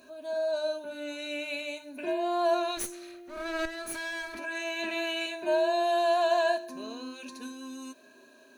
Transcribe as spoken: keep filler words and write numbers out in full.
The wind blows doesn't really matter to